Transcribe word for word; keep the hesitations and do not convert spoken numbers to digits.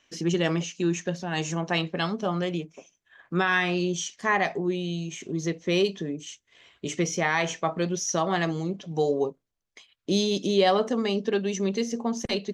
possíveis dilemas que os personagens vão estar enfrentando ali. Mas, cara, os, os efeitos especiais, tipo, a produção, ela é muito boa. E, e ela também introduz muito esse conceito